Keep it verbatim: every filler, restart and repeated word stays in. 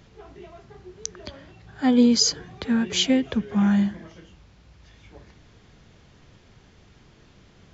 алиса ты вообще тупая